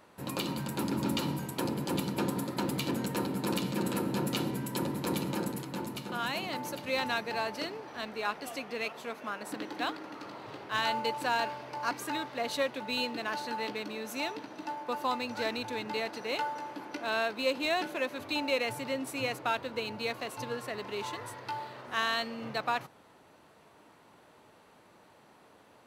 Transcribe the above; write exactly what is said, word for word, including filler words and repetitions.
Hi, I'm Supriya Nagarajan. I'm the Artistic Director of Manasamitra, and it's our absolute pleasure to be in the National Railway Museum performing Journey to India today. Uh, we are here for a fifteen day residency as part of the India Festival celebrations, and apart from